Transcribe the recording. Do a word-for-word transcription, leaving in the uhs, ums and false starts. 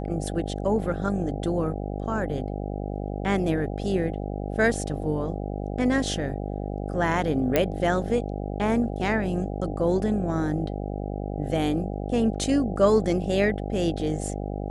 curtains which overhung the door parted, and there appeared, first of all, an usher, clad in red velvet and carrying a golden wand. Then came two golden-haired pages,